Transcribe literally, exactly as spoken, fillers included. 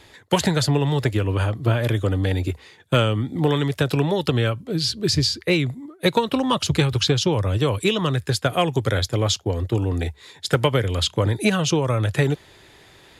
Postin kanssa mulla on muutenkin ollut vähän, vähän erikoinen meininki. Öö, mulla on nimittäin tullut muutamia, siis ei, eikö on tullut maksukehotuksia suoraan, joo. Ilman, että sitä alkuperäistä laskua on tullut, niin sitä paperilaskua, niin ihan suoraan, että hei nyt